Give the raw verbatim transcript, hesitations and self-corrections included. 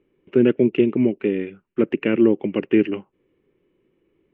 tendría con quién como que platicarlo o compartirlo.